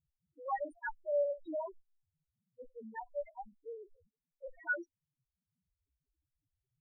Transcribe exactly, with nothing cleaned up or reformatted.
What is authority? It's a method of doing. It comes